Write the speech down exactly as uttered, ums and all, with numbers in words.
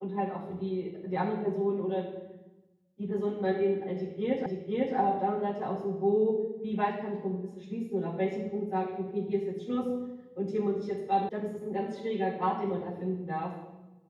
und halt auch für die die andere Person oder die Person in mein Leben integriert integriert, aber auf der anderen Seite auch so, wo wie weit kann ich Kompromisse schließen oder ab welchem Punkt sage ich: „Okay, hier ist jetzt Schluss und hier muss ich jetzt grade“, ich glaube, das ist 'n ganz schwieriger Grad, den man da finden darf.